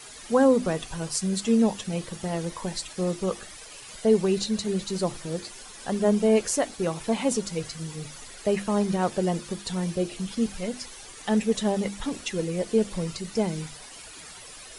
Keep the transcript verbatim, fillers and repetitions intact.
Well-bred persons do not make a bare request for a book. They wait until it is offered, and then they accept the offer hesitatingly. They find out the length of time they can keep it, and return it punctually at the appointed day.